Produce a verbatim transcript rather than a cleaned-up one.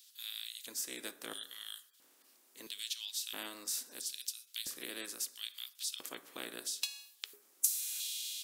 uh, you can see that there are individual sounds. It's, it's basically it is a sprite map. So if I play this,